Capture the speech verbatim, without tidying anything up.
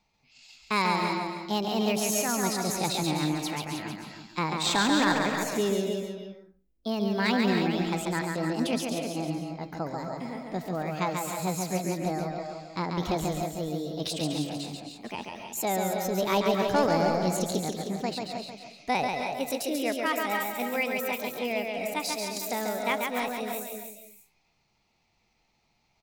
Um, and, and there's so much discussion around this right now. Uh, Sean Roberts, who in my memory has not been interested in a COLA before, has, has written a bill uh, because of the extreme inflation. Okay. So, so the idea of a COLA is to keep up with inflation. But it's a two-year process, and we're in the second year of the recession, so that's what is